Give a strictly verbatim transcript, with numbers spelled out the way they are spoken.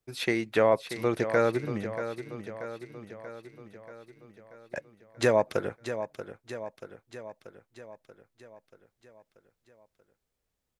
Şey cevapçıları tekrar alabilir miyim? Cevapları, cevapları, cevapları, cevapları, cevapları, cevapları, cevapları, cevapları.